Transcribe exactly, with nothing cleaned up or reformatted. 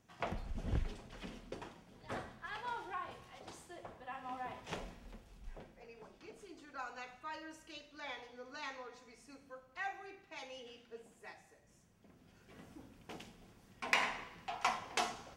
I'm all right. I just slipped, but I'm all right. If anyone gets injured on that fire escape landing, the landlord should be sued for every penny he possesses.